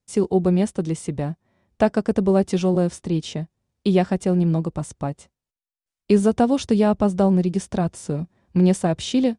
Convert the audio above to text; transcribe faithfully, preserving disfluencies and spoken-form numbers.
оба места для себя, так как это была тяжелая встреча, и я хотел немного поспать. Из-за того, что я опоздал на регистрацию, мне сообщили,